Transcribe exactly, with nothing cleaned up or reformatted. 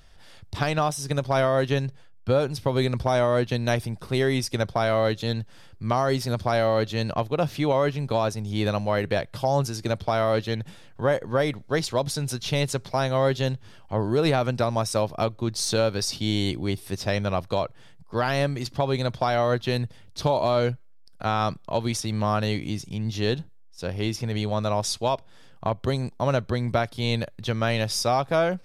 Payne Haas is going to play Origin. Burton's probably going to play Origin. Nathan Cleary's going to play Origin. Murray's going to play Origin. I've got a few Origin guys in here that I'm worried about. Collins is going to play Origin. Reece Robson's a chance of playing Origin. I really haven't done myself a good service here with the team that I've got. Graham is probably going to play Origin. To'o, um, obviously Manu is injured, so he's going to be one that I'll swap. I'll bring. I'm going to bring back in Jermaine Asako.